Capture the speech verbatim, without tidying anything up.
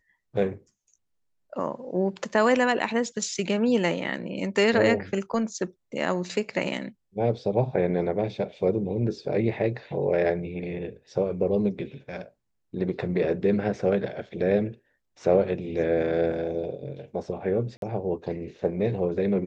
ايوه. اه، وبتتوالى بقى الأحداث، بس جميلة يعني. انت ايه رأيك اه في الكونسبت أو الفكرة يعني؟ لا بصراحة يعني أنا بعشق فؤاد المهندس في أي حاجة، هو يعني سواء البرامج ال- اللي بي- كان بيقدمها، سواء الأفلام، سواء ال- المسرحيات. بصراحة هو كان فنان، هو زي ما